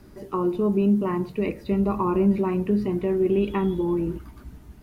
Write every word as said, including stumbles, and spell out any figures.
There has also been plans to extend the Orange Line to Centreville and Bowie.